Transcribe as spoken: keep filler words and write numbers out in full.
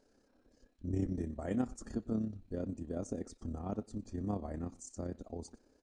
Neben den Weihnachtskrippen werden diverse Exponate zum Thema Weihnachtszeit ausgestellt.